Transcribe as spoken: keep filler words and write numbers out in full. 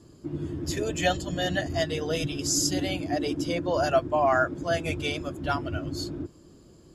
Two gentlemen and a lady sitting at a table at a bar playing a game of dominoes.